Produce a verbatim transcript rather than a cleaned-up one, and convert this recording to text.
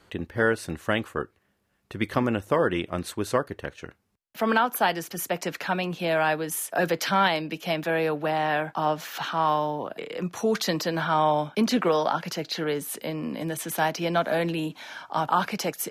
in Paris and Frankfurt to become an authority on Swiss architecture. From an outsider's perspective, coming here, I was, over time, became very aware of how important and how integral architecture is in, in the society. And not only are architects